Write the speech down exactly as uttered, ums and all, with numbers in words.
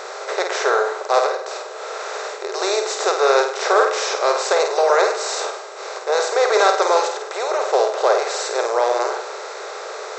picture of it. It leads to the Church of Saint Lawrence, and it's maybe not the most beautiful place in Rome,